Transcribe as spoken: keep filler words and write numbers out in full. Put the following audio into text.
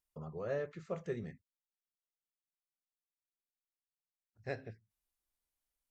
stomaco, è più forte di me.